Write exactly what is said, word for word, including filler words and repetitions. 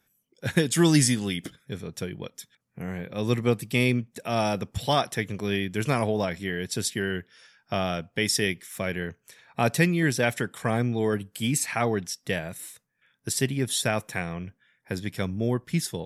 It's real easy to leap, if I'll tell you what. All right, a little bit about the game. Uh, the plot, technically, there's not a whole lot here. It's just your uh, basic fighter. Uh, ten years after crime lord Geese Howard's death, the city of Southtown has become more peaceful.